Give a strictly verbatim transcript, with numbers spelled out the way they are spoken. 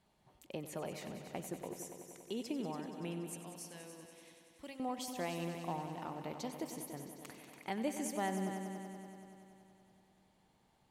insulation, I suppose. Eating more means also putting more strain on our digestive system. And this is when